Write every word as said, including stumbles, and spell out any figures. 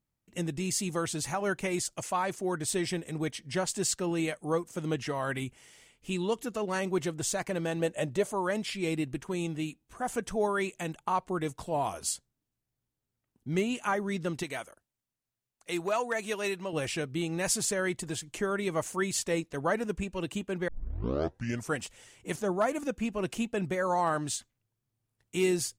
In the D C versus Heller case, a five four decision in which Justice Scalia wrote for the majority, he looked at the language of the Second Amendment and differentiated between the prefatory and operative clause. Me, I read them together. A well-regulated militia being necessary to the security of a free state, the right of the people to keep and bear arms be infringed. If the right of the people to keep and bear arms is